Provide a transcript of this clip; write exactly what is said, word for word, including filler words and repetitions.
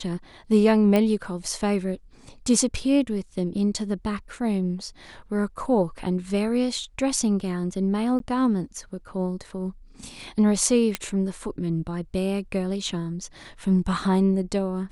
the young Melyukov's favourite, disappeared with them into the back rooms, where a cork and various dressing gowns and male garments were called for, and received from the footman by bare girlish arms from behind the door.